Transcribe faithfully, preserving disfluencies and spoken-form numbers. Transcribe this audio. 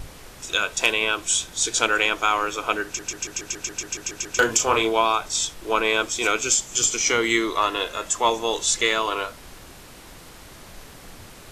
uh, ten amps, six hundred amp hours, one hundred twenty watts, one amps. You know, just just to show you on a, a twelve volt scale and a